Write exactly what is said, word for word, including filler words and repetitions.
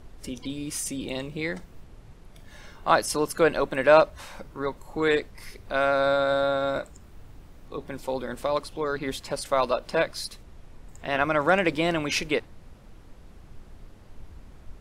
the D C N here. Alright, so let's go ahead and open it up real quick. Uh, open folder in File Explorer. Here's test file.txt. And I'm going to run it again and we should get